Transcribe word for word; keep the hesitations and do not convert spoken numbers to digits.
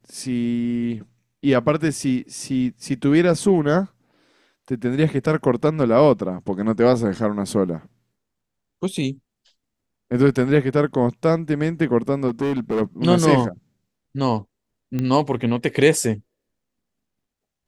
si y aparte si, si, si tuvieras una, te tendrías que estar cortando la otra, porque no te vas a dejar una sola. Pues sí. Entonces tendrías que estar constantemente cortándote el, pero una No, ceja. no, no, no, porque no te crece.